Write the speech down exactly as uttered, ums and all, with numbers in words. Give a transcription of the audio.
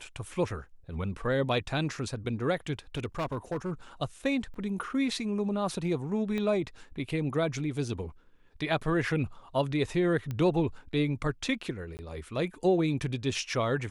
ceased to flutter, and when prayer by tantras had been directed to the proper quarter, a faint but increasing luminosity of ruby light became gradually visible, the apparition of the etheric double being particularly lifelike owing to the discharge of